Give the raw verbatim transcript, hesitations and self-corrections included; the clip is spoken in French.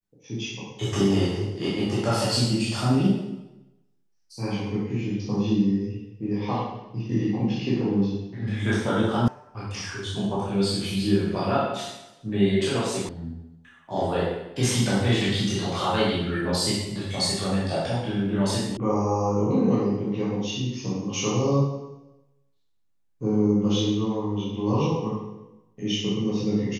effectivement. Et t'es et- et t'es pas fatigué du train de vie? Ah, j'en peux plus, le train de vie, il est, il est hard. Il est compliqué, comme on dit. Le, tra- le train, ouais, je, je comprends très bien ce que tu dis euh, par là. Mais tu vois, genre, c'est en vrai, qu'est-ce qui t'empêche de quitter ton travail et de lancer, de te lancer toi-même? T'as peur de, de lancer. Bah ouais, moi, il n'y a pas de garantie que ça marchera. Euh, bah j'ai besoin, j'ai besoin d'argent, quoi. Et je peux pas me lancer dans quelque